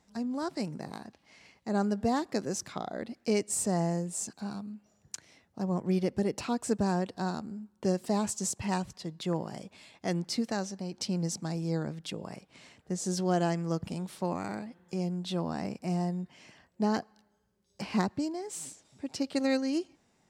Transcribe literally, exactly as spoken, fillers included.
I'm loving that. And on the back of this card, it says, um, I won't read it, but it talks about um, the fastest path to joy. And two thousand eighteen is my year of joy. This is what I'm looking for in joy. And not happiness, particularly,